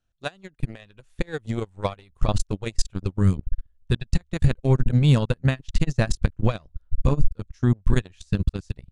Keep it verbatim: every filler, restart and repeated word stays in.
Lanyard commanded a fair view of Roddy across the waist of the room. The detective had ordered a meal that matched his aspect well, both of true British simplicity.